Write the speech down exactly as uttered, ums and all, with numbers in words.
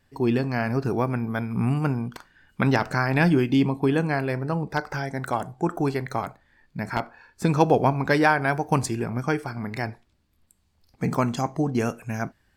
คุยเรื่องงานเขาถือว่ามันมันมันมันหยาบคายนะอยู่ดีมาคุยเรื่องงานเลยมันต้องทักทายกันก่อนพูดคุยกันก่อนนะครับซึ่งเขาบอกว่ามันก็ยากนะเพราะคนสีเหลืองไม่ค่อยฟังเหมือนกันเป็นคนชอบพูดเยอะนะครับ